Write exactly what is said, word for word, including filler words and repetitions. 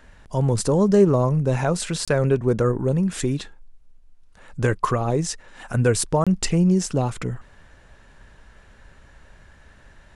Almost all day long the house resounded with their running feet, their cries, and their spontaneous laughter.